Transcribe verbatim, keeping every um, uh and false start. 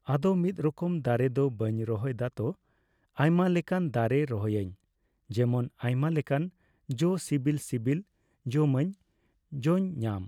ᱟᱫᱚ ᱢᱤᱫ ᱨᱚᱠᱚᱢ ᱫᱟᱨᱮ ᱫᱚ ᱵᱟᱹᱧ ᱨᱚᱦᱚᱭ ᱫᱟᱛᱚ, ᱟᱭᱢᱟ ᱞᱮᱠᱟᱱ ᱫᱟᱨᱮ ᱨᱚᱦᱚᱭᱟᱹᱧ ᱾ ᱡᱮᱢᱚᱱ ᱟᱭᱢᱟ ᱞᱮᱠᱟᱱ ᱡᱚ ᱥᱤᱵᱤᱞ ᱥᱤᱵᱤᱞ ᱡᱚᱢᱟᱧ ᱡᱚᱧ ᱧᱟᱢ